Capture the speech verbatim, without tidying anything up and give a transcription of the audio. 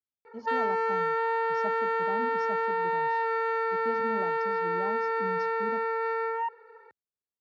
És l'elefant, que s'ha fet gran i s'ha fet gros, i té esmolatges ullals i inspira por.